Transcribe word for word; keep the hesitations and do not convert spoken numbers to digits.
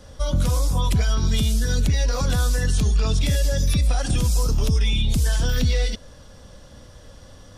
Como camina, quiero lamer su clos, quiero esquifar su purpurina.